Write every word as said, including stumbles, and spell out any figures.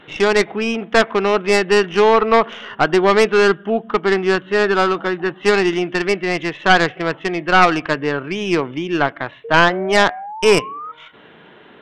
Quinta con ordine del giorno, adeguamento del P U C per l'individuazione della localizzazione degli interventi necessari alla sistemazione idraulica del Rio Villa Castagna e